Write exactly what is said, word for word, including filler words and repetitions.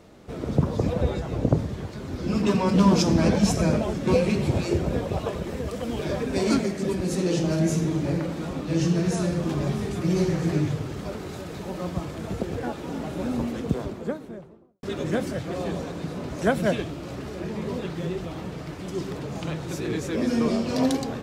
Nous demandons aux journalistes de reculer. Veuillez reculer, monsieur les journalistes, s'il vous plaît. Les journalistes, s'il vous plaît. Veuillez reculer. Je fais. Je fais. Je fais.